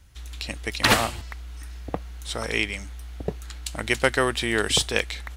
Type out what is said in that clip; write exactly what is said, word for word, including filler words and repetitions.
Can't pick him up. So I ate him. Now get back over to your stick.